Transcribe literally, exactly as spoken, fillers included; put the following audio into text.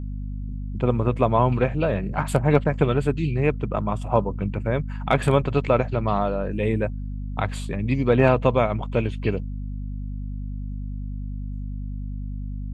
انت لما تطلع معاهم رحله، يعني احسن حاجه في رحله المدرسه دي ان هي بتبقى مع صحابك، انت فاهم، عكس ما انت تطلع رحله مع العيله. عكس يعني دي بيبقى ليها طابع مختلف كده.